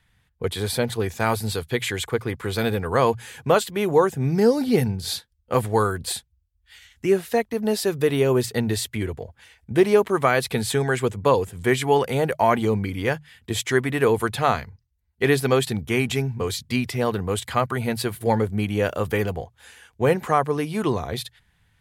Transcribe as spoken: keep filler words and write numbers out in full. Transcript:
which is essentially thousands of pictures quickly presented in a row, must be worth millions of words. The effectiveness of video is indisputable. Video provides consumers with both visual and audio media distributed over time. It is the most engaging, most detailed, and most comprehensive form of media available. When properly utilized,